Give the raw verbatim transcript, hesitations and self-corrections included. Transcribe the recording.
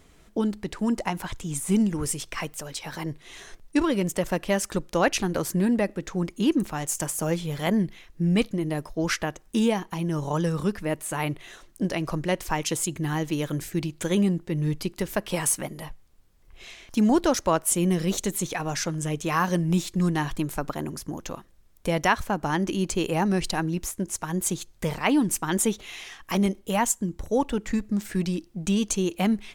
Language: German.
und betont einfach die Sinnlosigkeit solcher Rennen. Übrigens, der Verkehrsclub Deutschland aus Nürnberg betont ebenfalls, dass solche Rennen mitten in der Großstadt eher eine Rolle rückwärts seien und ein komplett falsches Signal wären für die dringend benötigte Verkehrswende. Die Motorsportszene richtet sich aber schon seit Jahren nicht nur nach dem Verbrennungsmotor. Der Dachverband E T R möchte am liebsten zwanzig dreiundzwanzig einen ersten Prototypen für die D T M,